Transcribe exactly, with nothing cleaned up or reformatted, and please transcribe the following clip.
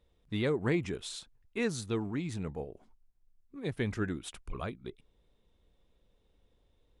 The outrageous is the reasonable, if introduced politely.